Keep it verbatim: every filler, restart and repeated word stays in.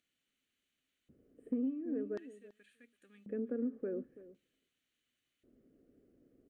Sí, me parece perfecto, me encantan los juegos.